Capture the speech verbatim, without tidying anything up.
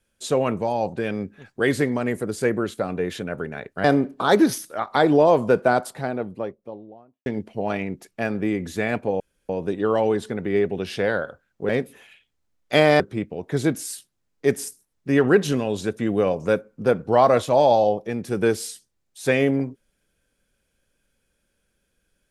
so involved in raising money for the Sabres Foundation every night. Right? And I just, I love that that's kind of like the launching point and the example that you're always going to be able to share, right? And people, because it's, it's the originals, if you will, that, that brought us all into this same